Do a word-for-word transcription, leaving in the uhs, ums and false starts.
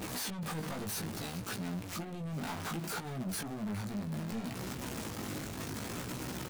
슬럼프에 빠졌을 때 그냥 끌리는 아프리카 무술공부를 하게 됐는데